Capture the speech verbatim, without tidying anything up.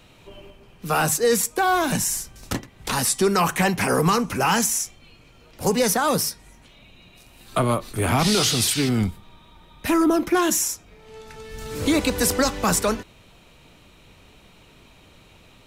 Was ist das? Hast du noch kein Paramount Plus? Probier's aus. Aber wir haben doch schon Streaming. Paramount Plus. Hier gibt es Blockbuster und